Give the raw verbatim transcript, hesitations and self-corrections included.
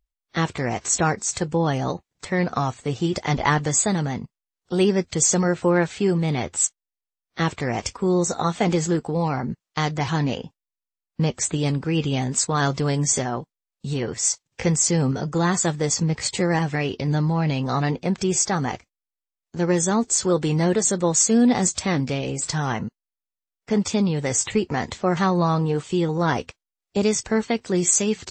After it starts to boil, turn off the heat and add the cinnamon. Leave it to simmer for a few minutes. After it cools off and is lukewarm, add the honey. Mix the ingredients while doing so. Use: consume a glass of this mixture every in the morning on an empty stomach. The results will be noticeable soon as ten days time. Continue this treatment for how long you feel like. It is perfectly safe